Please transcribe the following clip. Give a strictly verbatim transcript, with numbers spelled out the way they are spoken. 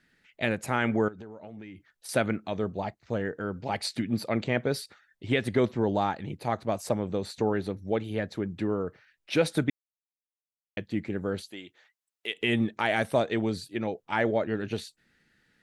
at a time where there were only seven other black player or black students on campus. He had to go through a lot, and he talked about some of those stories of what he had to endure just to be at Duke University. And I, I thought it was, you know, I want you to just